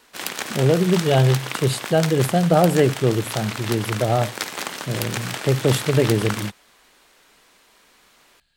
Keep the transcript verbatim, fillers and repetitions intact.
Olabilir yani, çeşitlendirirsen daha zevkli olur sanki gezi, daha e, tek başına da gezebilir.